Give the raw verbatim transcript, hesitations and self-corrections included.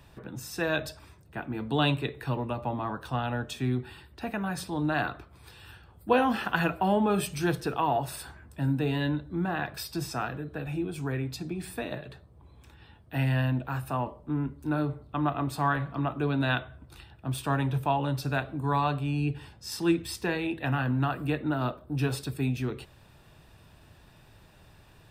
Been set, got me a blanket, cuddled up on my recliner to take a nice little nap. Well, I had almost drifted off, and then Max decided that he was ready to be fed. And I thought, mm, no, I'm not, I'm sorry, I'm not doing that. I'm starting to fall into that groggy sleep state, and I'm not getting up just to feed you a kid.